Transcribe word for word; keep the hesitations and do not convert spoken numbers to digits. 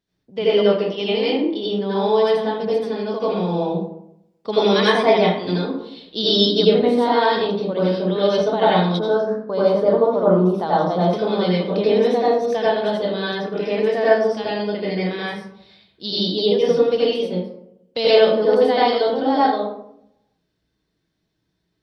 de lo que tienen y no están pensando como, como más allá, ¿no? Y, y yo pensaba en que, por ejemplo, eso para muchos puede ser conformista, o sea, es como de, ¿por qué no estás buscando hacer más? ¿Por qué no estás buscando tener más? Y, y ellos son felices. Pero luego está el otro lado,